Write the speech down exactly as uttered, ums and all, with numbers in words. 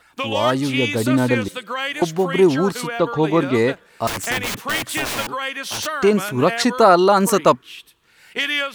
ವಾಯುವ್ಯ ಗಡಿನಾಡಲ್ಲಿ ಒಬ್ಬೊಬ್ಬರೇ ಊರ್ ಸುತ್ತಕ್ ಹೋಗೋರ್ಗೆ ಅಷ್ಟೇನ್ ಸುರಕ್ಷಿತ ಅಲ್ಲ ಅನ್ಸತ್ತಪ್ಪ.